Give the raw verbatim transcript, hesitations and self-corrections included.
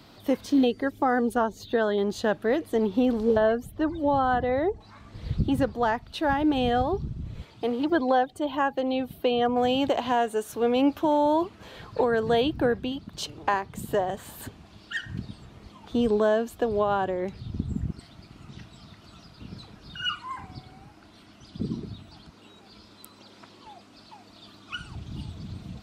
fifteen Acre Farms Australian Shepherds, and he loves the water. He's a black tri-male, and he would love to have a new family that has a swimming pool or a lake or beach access. He loves the water.